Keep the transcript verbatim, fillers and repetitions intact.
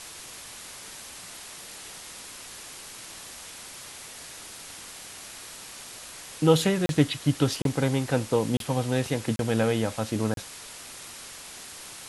No sé, desde chiquito siempre me encantó. Mis papás me decían que yo me la veía fácil unas